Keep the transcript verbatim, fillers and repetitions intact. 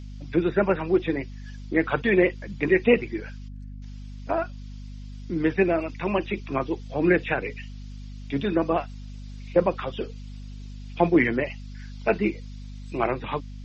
그래서 sempre 상부치네 그냥 갑자기 근데 때리기요 아 메세나 탐만직 가서 홈레 차례 뒤도 나봐 세바 가서 한부 위험해 어디 말아서 하고